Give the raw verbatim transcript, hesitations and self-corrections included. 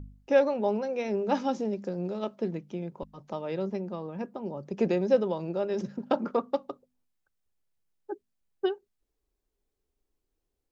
결국 먹는 게 응가 맛이니까 응가 같은 느낌일 것 같다. 막 이런 생각을 했던 것 같아. 그 냄새도 막 응가 냄새 나고.